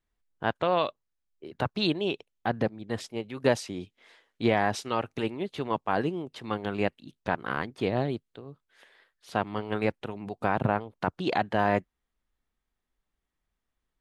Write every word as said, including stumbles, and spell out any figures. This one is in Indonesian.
Atau eh, tapi ini ada minusnya juga sih. Ya snorkelingnya cuma paling cuma ngelihat ikan aja itu sama ngelihat terumbu karang. Tapi ada